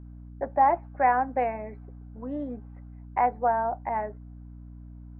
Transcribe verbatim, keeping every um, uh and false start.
The best ground bears weeds as well as